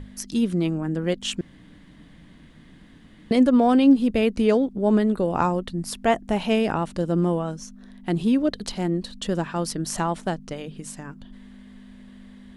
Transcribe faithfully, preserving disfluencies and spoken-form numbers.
evening when the rich man. In the morning he bade the old woman go out and spread the hay after the mowers, and he would attend to the house himself that day, he said.